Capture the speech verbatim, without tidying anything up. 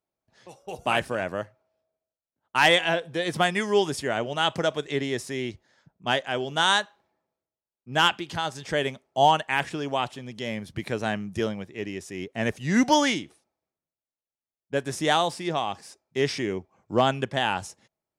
Oh, Bye forever. I uh, it's my new rule this year. I will not put up with idiocy. My I will not not be concentrating on actually watching the games because I'm dealing with idiocy. And if you believe that the Seattle Seahawks issue run to pass